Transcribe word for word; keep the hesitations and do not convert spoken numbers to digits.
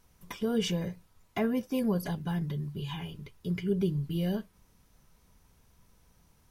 Closure, everything was abandoned behind, including beer.